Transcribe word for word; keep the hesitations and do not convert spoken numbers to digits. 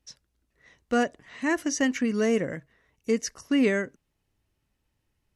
But half a century later, it's clear